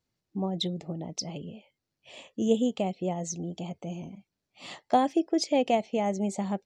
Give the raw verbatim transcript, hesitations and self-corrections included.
موجود ہونا چاہیے۔ یہی کیفی اعظمی کہتے ہیں۔ کافی کچھ ہے کیفی اعظمی صاحب